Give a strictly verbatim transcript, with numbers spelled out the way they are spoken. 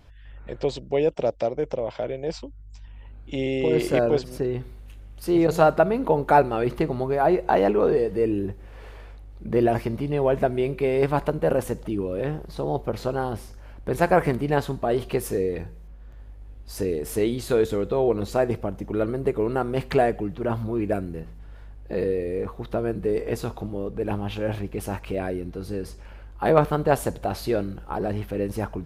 Entonces voy a tratar de trabajar en eso. Puede Y, y ser, pues, sí. Sí, o ujú, sea, también con calma, ¿viste? Como que hay, hay algo de- del, del argentino igual también que es bastante receptivo, ¿eh? Somos personas... Pensá que Argentina es un país que se, se, se hizo, y sobre todo Buenos Aires particularmente, con una mezcla de culturas muy grandes. Eh, justamente eso es como de las mayores riquezas que hay. Entonces hay bastante aceptación a las diferencias culturales.